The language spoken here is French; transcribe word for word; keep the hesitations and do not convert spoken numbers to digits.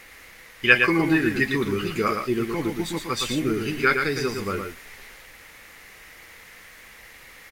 Il a commandé le ghetto de Riga et le camp de concentration de Riga-Kaiserswald.